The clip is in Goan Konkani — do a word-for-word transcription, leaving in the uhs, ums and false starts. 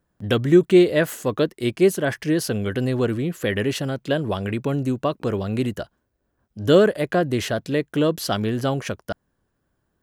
डब्ल्यू.के.एफ. फकत एकेच राष्ट्रीय संघटनेवरवीं फेडरेशनांतल्यान वांगडीपण दिवपाक परवानगी दिता. दर एका देशांतले क्लब सामील जावंक शकतात.